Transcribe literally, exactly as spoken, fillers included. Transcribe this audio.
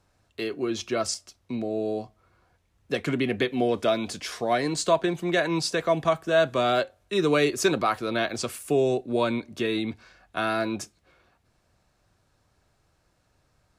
it was just more... There could have been a bit more done to try and stop him from getting stick on puck there, but either way, it's in the back of the net, and it's a four one game, and